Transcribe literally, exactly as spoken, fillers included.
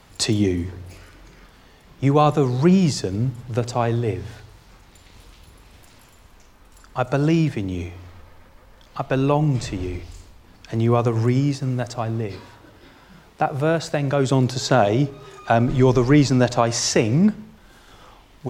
to you. You are the reason that I live. I believe in you. I belong to you. And you are the reason that I live. That verse then goes on to say, um, you're the reason that I sing,